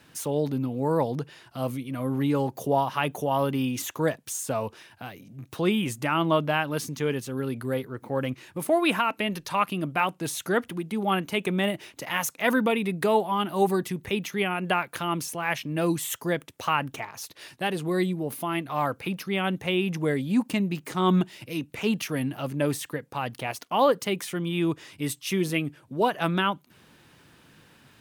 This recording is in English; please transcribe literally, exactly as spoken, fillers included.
sold in the world of, you know, real qual- high quality scripts. So uh, please download that, listen to it. It's a really great recording. Before we hop into talking about the script, we do want to take a minute to ask everybody to go on over to patreon.com slash no script podcast. That is where you will find our Patreon page where you can become a patron of No Script Podcast. All it takes from you is choosing what amount